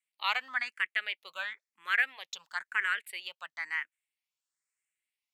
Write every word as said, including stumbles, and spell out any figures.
அரண்மனை கட்டமைப்புகள் மரம் மற்றும் கற்களால் செய்யப்பட்டன.